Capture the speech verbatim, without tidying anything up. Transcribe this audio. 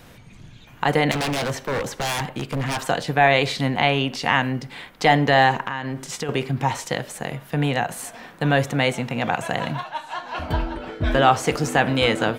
I don't know many other sports where you can have such a variation in age and gender and still be competitive. So for me, that's the most amazing thing about sailing. The last six or seven years I've